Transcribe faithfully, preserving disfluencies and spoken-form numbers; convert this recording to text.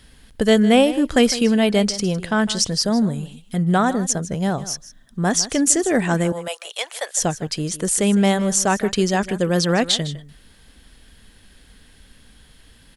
But then they who place human identity in consciousness only, and not in something else, must consider how they will make the infant Socrates the same man with Socrates after the resurrection.